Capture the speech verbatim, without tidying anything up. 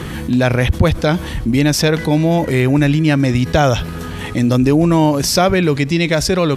la respuesta viene a ser como eh, una línea meditada, en donde uno sabe lo que tiene que hacer o lo